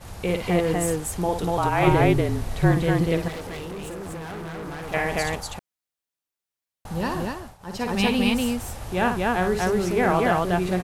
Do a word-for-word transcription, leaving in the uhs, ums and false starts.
it has, has multiplied, multiplied and, and turned into different things. Parents, parents check. Yeah, yeah. I check I Manny's. Manny's. Yeah, yeah. Every, every single year, year I'll definitely check.